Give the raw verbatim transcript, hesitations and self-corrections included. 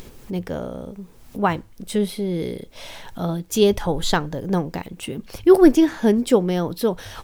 那个外就是呃街头上的那种感觉，因为我已经很久没有这种，